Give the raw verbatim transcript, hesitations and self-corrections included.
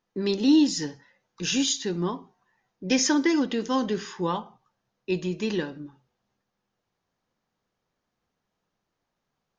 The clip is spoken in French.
Mais Lise, justement, descendait au-devant de Foix et d'aider l'homme.